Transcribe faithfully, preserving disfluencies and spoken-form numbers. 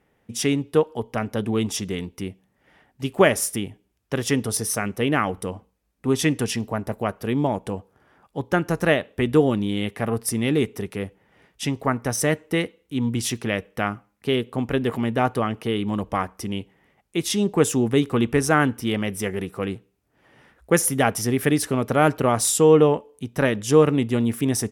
centottantadue incidenti. Di questi trecentosessanta in auto, duecentocinquantaquattro in moto, ottantatré pedoni e carrozzine elettriche, cinquantasette in bicicletta, che comprende come dato anche i monopattini, e cinque su veicoli pesanti e mezzi agricoli. Questi dati si riferiscono tra l'altro a solo i tre giorni di ogni fine settimana